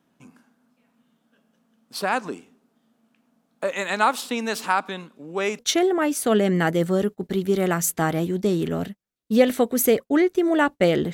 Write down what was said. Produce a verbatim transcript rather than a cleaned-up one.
Sadly. And I've seen this happen way... Cel mai solemn adevăr cu privire la starea iudeilor. El făcuse ultimul apel